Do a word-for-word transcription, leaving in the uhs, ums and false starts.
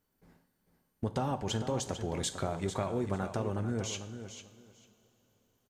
Mutta Aapusen toista puoliskaa, joka oivana talona myös